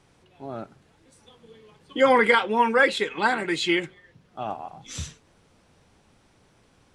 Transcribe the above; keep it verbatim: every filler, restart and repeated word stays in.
What? You only got one race at Atlanta this year. Aw.